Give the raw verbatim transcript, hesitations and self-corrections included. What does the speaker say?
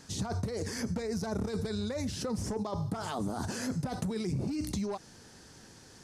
There is a revelation from above that will hit you.